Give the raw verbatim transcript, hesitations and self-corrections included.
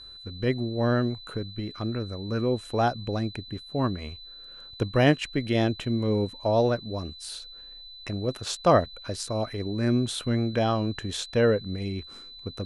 The big worm could be under the little flat blanket before me. The branch began to move all at once, and with a start I saw a limb swing down to stare at me with the